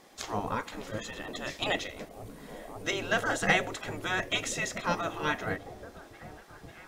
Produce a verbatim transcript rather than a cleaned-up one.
from are converted into energy. The liver is able to convert excess carbohydrate